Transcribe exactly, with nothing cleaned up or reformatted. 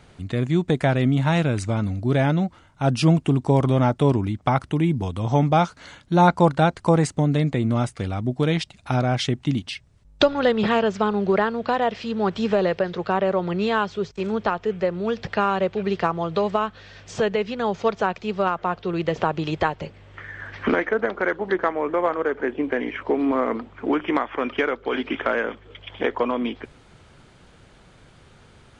Interviu pe care Mihai Răzvan Ungureanu, adjunctul coordonatorului pactului Bodo Hombach, l-a acordat corespondentei noastre la București, Ara Șeptilici. Domnule Mihai Răzvan Ungureanu, care ar fi motivele pentru care România a susținut atât de mult ca Republica Moldova să devină o forță activă a Pactului de Stabilitate? Noi credem că Republica Moldova nu reprezintă nici-cum ultima frontieră politică economică